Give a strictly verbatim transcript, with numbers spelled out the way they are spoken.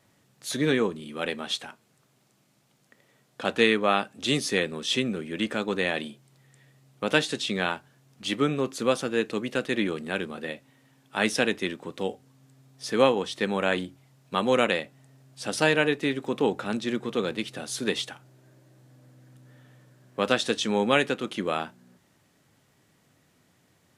次のように言われました。家庭は人生の真のゆりかごであり、私たちが自分の翼で飛び立てるようになるまで愛されていること、世話をしてもらい、守られ、支えられていることを感じることができた巣でした。私たちも生まれたときは、